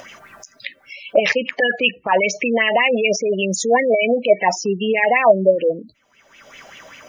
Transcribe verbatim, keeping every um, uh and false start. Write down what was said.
Egiptotik Palestinara ihes egin zuen lehenik eta Siriara ondoren.